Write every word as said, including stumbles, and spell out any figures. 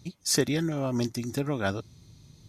Allí sería nuevamente interrogado.